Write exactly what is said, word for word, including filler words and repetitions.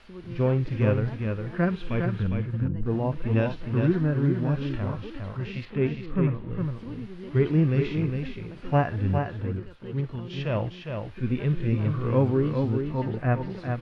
joined together, together, tramps might have been the lofty nest, the rudimentary watchtower, where she stayed permanently, greatly emaciated, flattened in its wrinkled shell, through the emptying of her ovaries, ovaries, total absence